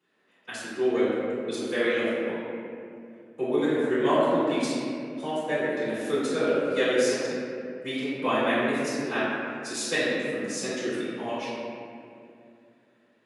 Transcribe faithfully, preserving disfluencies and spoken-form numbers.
as the door opened, was a very lovely one. A woman of remarkable beauty, half buried in a fauteuil of yellow satin, reading by a magnificent lamp suspended from the centre of the arch.